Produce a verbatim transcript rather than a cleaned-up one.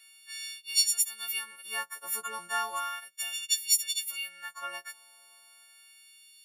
Ja się zastanawiam, jak wyglądała ta rzeczywistość wojenna kolegi.